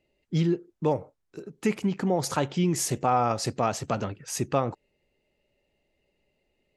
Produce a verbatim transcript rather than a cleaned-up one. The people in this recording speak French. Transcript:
Il, bon, techniquement, striking, c'est pas, c'est pas, c'est pas dingue. C'est pas un